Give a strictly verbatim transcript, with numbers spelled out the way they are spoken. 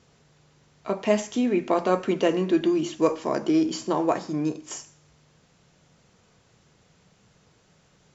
A pesky reporter pretending to do his work for a day is not what he needs.